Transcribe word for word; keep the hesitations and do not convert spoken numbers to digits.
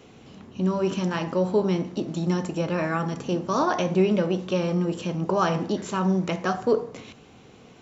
You know, we can like go home and eat dinner together around the table, and during the weekend we can go out and eat some better food.